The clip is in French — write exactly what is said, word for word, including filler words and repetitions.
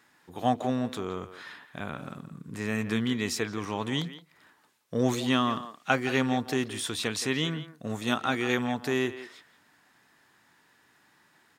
grands comptes euh, euh, des années deux mille et celles d'aujourd'hui, on vient agrémenter du social selling, on vient agrémenter